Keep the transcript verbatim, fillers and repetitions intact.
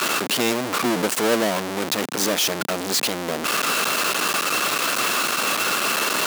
the king who before long would take possession of this kingdom.